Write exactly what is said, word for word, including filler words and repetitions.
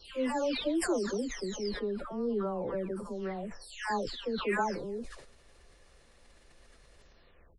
In having painful addiction into his only well-ordered home life, out social body.